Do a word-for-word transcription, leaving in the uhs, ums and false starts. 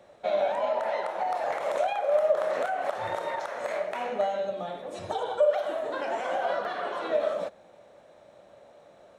I love the microphone.